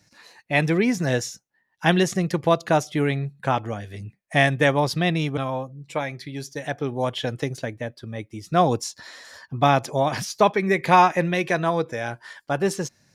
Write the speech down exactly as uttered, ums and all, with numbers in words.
And the reason is I'm listening to podcasts during car driving. And there was many, you know, trying to use the Apple Watch and things like that to make these notes, but or stopping the car and make a note there. But this is